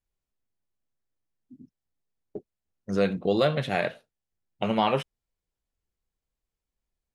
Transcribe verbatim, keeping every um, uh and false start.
زي والله مش عارف، انا ما اعرفش.